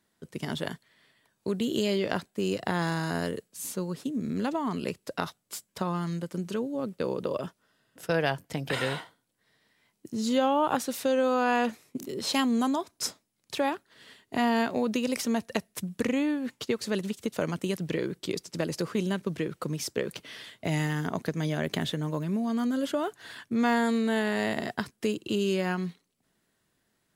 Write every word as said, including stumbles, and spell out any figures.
lite kanske. Och det är ju att det är så himla vanligt att ta en liten drog då och då. För att, tänker du? Ja, alltså för att känna något, tror jag. Eh, och det är liksom ett, ett bruk, det är också väldigt viktigt för dem att det är ett bruk, just att det är väldigt stor skillnad på bruk och missbruk. Eh, och att man gör det kanske någon gång i månaden eller så. Men eh, att det är...